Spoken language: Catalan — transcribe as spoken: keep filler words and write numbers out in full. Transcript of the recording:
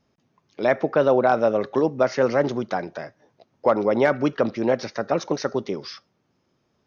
L'època daurada del club va ser als anys vuitanta, quan guanyà vuit campionats estatals consecutius.